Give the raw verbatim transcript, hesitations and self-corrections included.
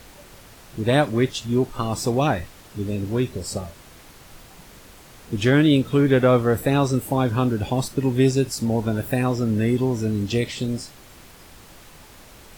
without which you'll pass away within a week or so. The journey included over one thousand five hundred hospital visits, more than one thousand needles and injections,